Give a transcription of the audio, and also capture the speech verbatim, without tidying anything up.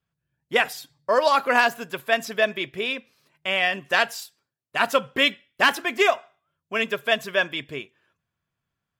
Yes, Urlacher has the defensive M V P, and that's that's a big that's a big deal, winning defensive M V P.